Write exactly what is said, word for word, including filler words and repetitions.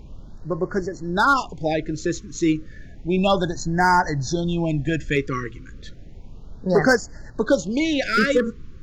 But because it's not applied consistency, we know that it's not a genuine good faith argument. Yeah. Because because me, I...